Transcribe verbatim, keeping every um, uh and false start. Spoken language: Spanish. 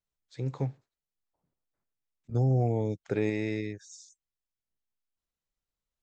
Cinco. No, tres.